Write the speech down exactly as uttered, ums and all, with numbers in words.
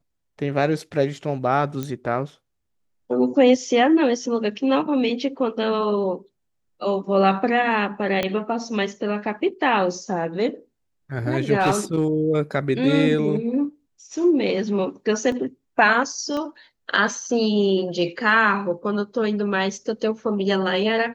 Tem vários prédios tombados e tal. Eu não conhecia, não, esse lugar, que normalmente quando eu, eu vou lá para Paraíba, eu passo mais pela capital, sabe? Aham, João Legal. Pessoa, Cabedelo. Uhum, isso mesmo, porque eu sempre passo assim de carro quando eu tô indo mais, que eu tenho família lá em Aracaju.